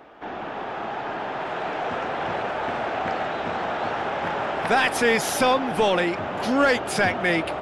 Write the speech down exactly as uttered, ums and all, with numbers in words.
That is some volley, great technique.